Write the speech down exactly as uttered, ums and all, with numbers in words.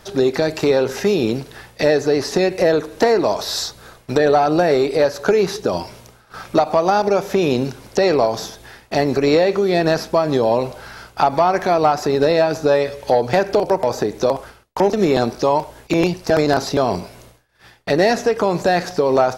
explica que el fin es decir el telos de la ley es Cristo. La palabra fin, telos, en griego y en español, abarca las ideas de objeto, propósito, cumplimiento y terminación. En este contexto, las